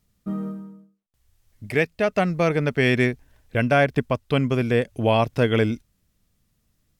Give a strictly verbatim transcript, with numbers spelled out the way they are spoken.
Greta തൺബർഗ് എന്ന പേര് രണ്ടായിരത്തി പത്തൊൻപതിലെ വാർത്തകളിൽ